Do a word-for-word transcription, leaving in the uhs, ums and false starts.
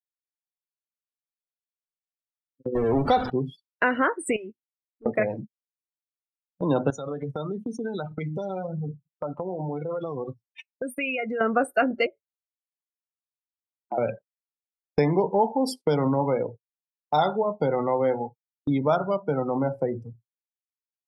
Eh, un cactus. Ajá, sí, un Ok. cactus. Coño, a pesar de que están difíciles, las pistas están como muy reveladoras. Sí, ayudan bastante. A ver, tengo ojos, pero no veo. Agua, pero no bebo. Y barba, pero no me afeito.